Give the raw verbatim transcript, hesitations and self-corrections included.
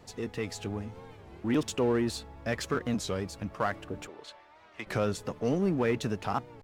it takes to win. Real stories, expert insights, and practical tools. Because the only way to the top